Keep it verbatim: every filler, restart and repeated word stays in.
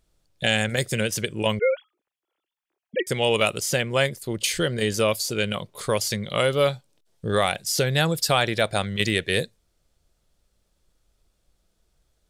and make the notes a bit longer. Make them all about the same length. We'll trim these off so they're not crossing over. Right, so now we've tidied up our MIDI a bit.